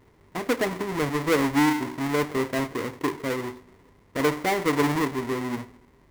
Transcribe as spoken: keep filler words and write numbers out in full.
Other countries have also agreed to similar quotas to escape tariffs, but the size of the limits will vary.